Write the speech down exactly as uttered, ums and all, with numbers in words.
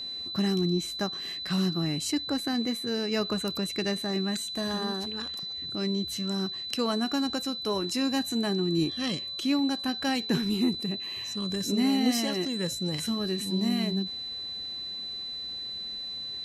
コラムニスト川越淑子さんです。ようこそお越しくださいました。こんにちは。こんにちは。今日はなかなかちょっとじゅうがつなのに、はい、気温が高いと見えて、そうですね、ね、蒸し暑いですね。そうですね、うん